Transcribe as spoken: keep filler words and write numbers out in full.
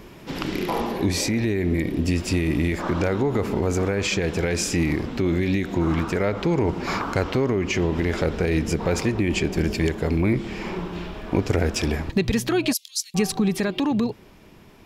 усилиями детей и их педагогов возвращать России ту великую литературу, которую, чего греха таить, за последнюю четверть века мы утратили. До перестройки спрос на детскую литературу был